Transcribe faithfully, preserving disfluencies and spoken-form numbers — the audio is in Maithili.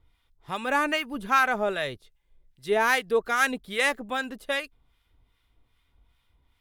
हमरा नहि बुझा रहल अछि जे आइ दोकान किएक बन्द छैक।